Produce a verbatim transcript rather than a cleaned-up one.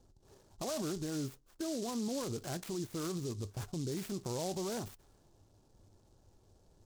However, there is still one more that actually serves as the foundation for all the rest.